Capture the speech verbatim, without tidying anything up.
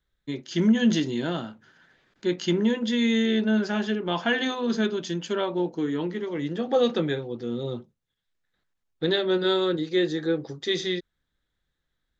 이 김윤진이야. 그 김윤진은 사실 막 할리우드에도 진출하고 그 연기력을 인정받았던 배우거든. 왜냐면은 이게 지금 국제시